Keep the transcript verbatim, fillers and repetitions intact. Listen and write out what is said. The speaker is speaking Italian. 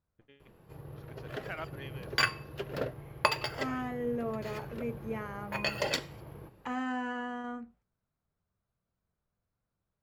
Era breve. Allora, vediamo. Uh,